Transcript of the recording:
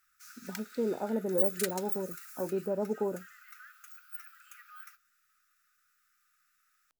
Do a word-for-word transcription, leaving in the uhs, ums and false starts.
باحس إن أغلب الولاد بيلعبوا كورة أو بيتدربوا كورة.